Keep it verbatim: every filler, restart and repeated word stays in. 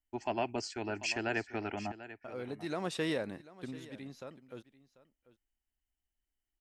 bu falan basıyorlar, bir şeyler yapıyorlar ona. Ha, öyle değil ama şey yani dümdüz bir insan öz-